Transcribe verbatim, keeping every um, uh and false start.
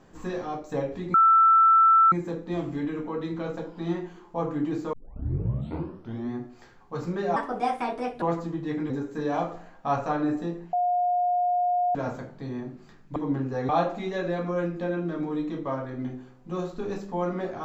से आप सेल्फी खींच सकते हैं, वीडियो रिकॉर्डिंग कर सकते हैं और वीडियो शॉट सकते हैं। उसमें आपको बैक साइड ट्रैक टॉर्च भी देखने जिससे आप आसानी से चला सकते हैं, आपको मिल जाएगा। बात की जाए रैम और इंटरनल मेमोरी के बारे में दोस्तों, इस फोन में